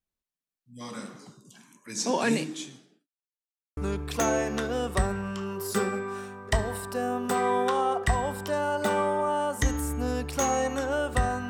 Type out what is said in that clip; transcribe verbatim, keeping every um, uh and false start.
Signora Präsidentin. Eine kleine Wanze auf der Mauer, auf der Lauer sitzt eine kleine Wanze.